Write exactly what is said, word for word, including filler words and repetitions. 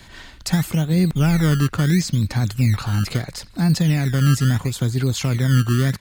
تفرقه و رادیکالیسم تدوین خواهند کرد. انتونی البنیزی نخست وزیر استرالیا میگوید